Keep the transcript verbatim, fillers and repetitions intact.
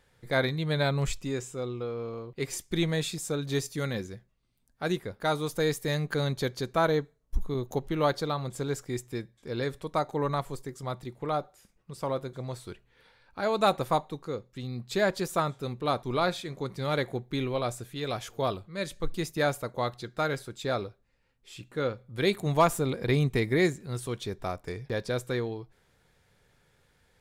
pe care nimeni nu știe să-l exprime și să-l gestioneze. Adică, cazul ăsta este încă în cercetare, copilul acela am înțeles că este elev, tot acolo n-a fost exmatriculat, nu s-au luat încă măsuri. Ai odată faptul că, prin ceea ce s-a întâmplat, tu lași în continuare copilul ăla să fie la școală, mergi pe chestia asta cu acceptare socială și că vrei cumva să-l reintegrezi în societate, și aceasta e o...